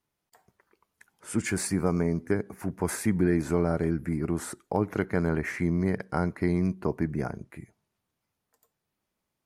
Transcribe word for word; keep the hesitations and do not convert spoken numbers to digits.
Successivamente fu possibile isolare il virus oltre che nelle scimmie anche in topi bianchi.